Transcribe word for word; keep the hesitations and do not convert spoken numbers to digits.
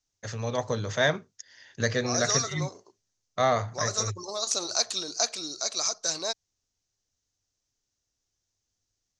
في الموضوع كله، فاهم؟ لكن وعايز لكن اقول لك ان ايه؟ هو اه عايز وعايز اقول لك تقول ان هو اصلا الاكل الاكل الاكل حتى هناك